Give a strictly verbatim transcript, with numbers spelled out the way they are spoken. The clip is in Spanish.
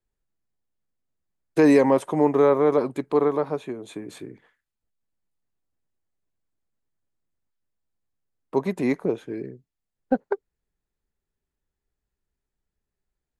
Sería más como un, re- rela- un tipo de relajación, sí, sí. Poquitico, sí.